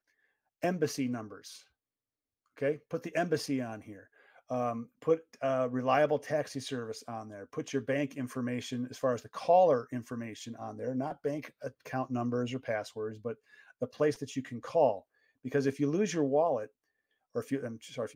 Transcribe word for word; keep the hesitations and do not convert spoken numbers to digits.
embassy numbers. Okay, put the embassy on here. Um, put uh, reliable taxi service on there. Put your bank information as far as the caller information on there, not bank account numbers or passwords, but the place that you can call. Because if you lose your wallet, or if you, I'm sorry, if